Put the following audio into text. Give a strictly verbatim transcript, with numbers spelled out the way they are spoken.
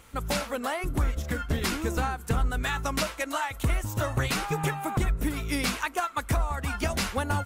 A foreign language could be, cause I've done the math, I'm looking like history. You can forget P E, I got my cardio when I